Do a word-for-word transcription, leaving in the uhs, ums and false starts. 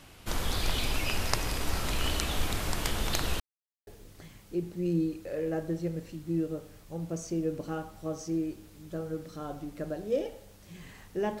Et puis euh, la deuxième figure, on passait le bras croisé dans le bras du cavalier. La